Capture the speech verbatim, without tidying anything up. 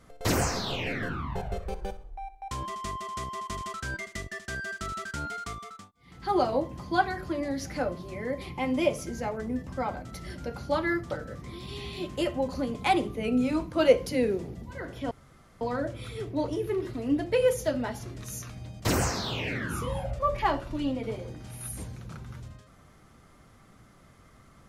Hello, Clutter Cleaners Co. here, and this is our new product, the Clutter Killer. It will clean anything you put it to. Clutter Killer will even clean the biggest of messes. See, look how clean it is.